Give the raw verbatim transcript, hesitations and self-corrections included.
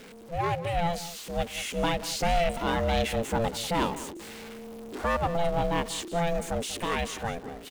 Ideas which might save our nation from itself probably will not spring from skyscrapers.